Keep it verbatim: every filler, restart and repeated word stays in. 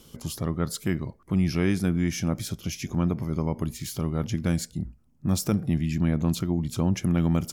Starogardzkiego. Poniżej znajduje się napis o treści Komenda Powiatowa Policji w Starogardzie Gdańskim. Następnie widzimy jadącego ulicą ciemnego Mercedesa